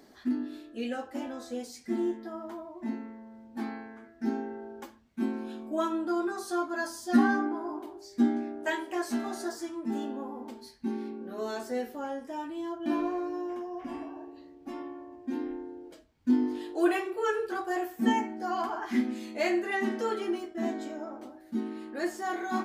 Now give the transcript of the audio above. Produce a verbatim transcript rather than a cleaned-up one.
y lo que no se ha escrito. Cuando nos abrazamos, tantas cosas sentimos, no hace falta ni hablar. Un encuentro perfecto entre el tuyo y mi pecho, no es error.